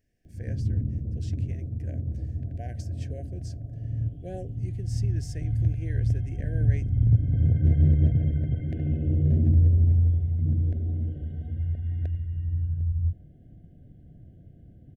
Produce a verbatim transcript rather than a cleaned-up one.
faster until she can't uh, box the chocolates. Well, you can see the same thing here, is that the error rate